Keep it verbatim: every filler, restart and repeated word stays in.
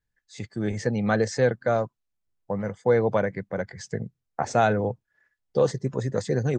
si es que hubiese animales cerca, poner fuego para que, para que estén a salvo, todo ese tipo de situaciones, ¿no?